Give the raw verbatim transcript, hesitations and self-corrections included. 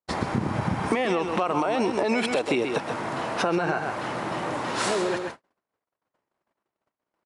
Mie en ollut varma, en, en yhtään tiedä. Saa nähdä.